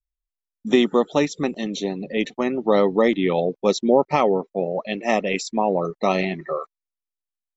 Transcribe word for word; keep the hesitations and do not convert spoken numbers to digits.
The replacement engine, a twin-row radial, was more powerful and had a smaller diameter.